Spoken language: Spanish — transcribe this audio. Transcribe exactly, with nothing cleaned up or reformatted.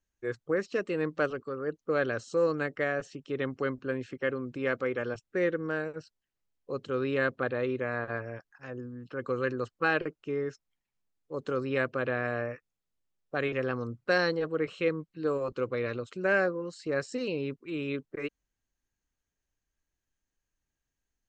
Después ya tienen para recorrer toda la zona acá. Si quieren pueden planificar un día para ir a las termas, otro día para ir a, al recorrer los parques, otro día para, para ir a la montaña, por ejemplo, otro para ir a los lagos y así. Y, y